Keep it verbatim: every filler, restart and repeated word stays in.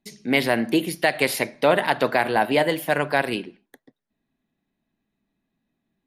més antics d'aquest sector a tocar la via del ferrocarril.